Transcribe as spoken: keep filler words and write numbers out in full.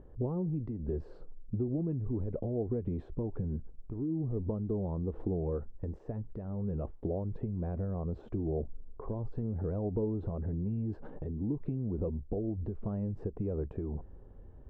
While he did this, the woman who had already spoken threw her bundle on the floor and sat down in a flaunting manner on a stool, crossing her elbows on her knees and looking with a bold defiance at the other two.